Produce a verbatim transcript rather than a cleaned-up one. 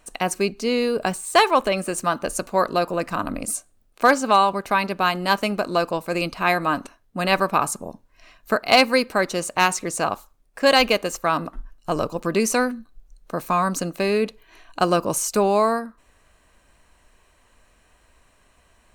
as we do uh, several things this month that support local economies. First of all, we're trying to buy nothing but local for the entire month, whenever possible. For every purchase, ask yourself, could I get this from a local producer for farms and food, a local store,